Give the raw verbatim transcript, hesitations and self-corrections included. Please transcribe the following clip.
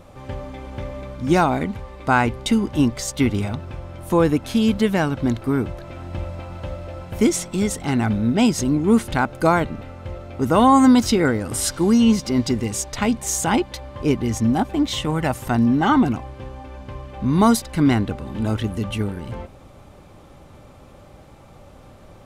Yard by Two Ink Studio for the Key Development Group. This is an amazing rooftop garden. With all the materials squeezed into this tight site, it is nothing short of phenomenal. Most commendable, noted the jury.